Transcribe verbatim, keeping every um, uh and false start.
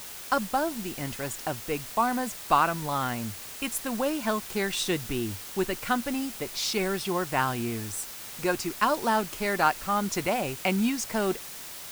above the interest of Big Pharma's bottom line. It's the way healthcare should be, with a company that shares your values. Go to Out Loud Care dot com today and use code